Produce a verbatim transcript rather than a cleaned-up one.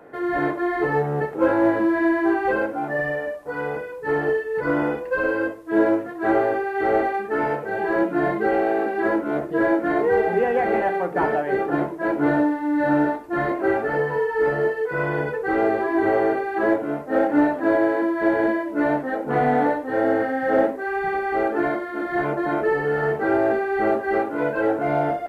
Mira ya que l'hai ascoltata, vedi?